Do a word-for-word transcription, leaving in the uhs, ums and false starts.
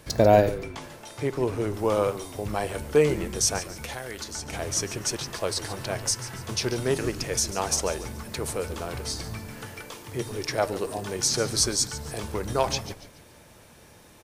Carai. People who were or may have been in the same carriage as the case are considered close contacts and should immediately test and isolate until further notice. People who travelled on these services and were not